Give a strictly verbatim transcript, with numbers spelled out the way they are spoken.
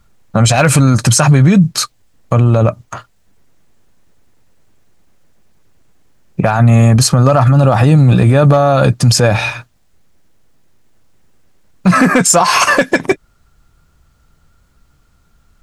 انا مش عارف التمساح بيبيض ولا لا. يعني بسم الله الرحمن الرحيم، الاجابه التمساح. صح.